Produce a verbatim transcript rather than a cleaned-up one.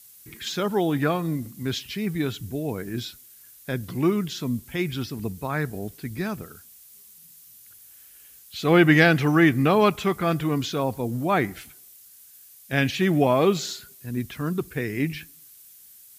several young mischievous boys had glued some pages of the Bible together. So he began to read, Noah took unto himself a wife, and she was, and he turned the page,